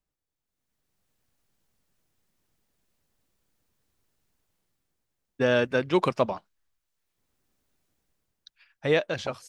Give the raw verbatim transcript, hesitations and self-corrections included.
ده ده الجوكر طبعا. هي شخص